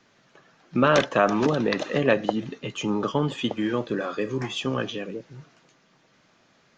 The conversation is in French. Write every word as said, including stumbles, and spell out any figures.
Mahatam Mohamed El Habib est une grande figure de la révolution algérienne.